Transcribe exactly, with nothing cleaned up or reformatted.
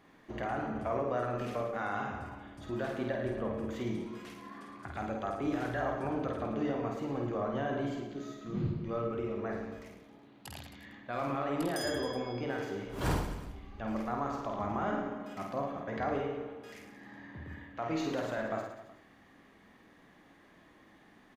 kan kalau barang tipe A sudah tidak diproduksi, akan tetapi ada oknum tertentu yang masih menjualnya di situs jual beli online. Dalam hal ini ada dua kemungkinan sih. Yang pertama stok lama atau H P K W. Tapi sudah saya pas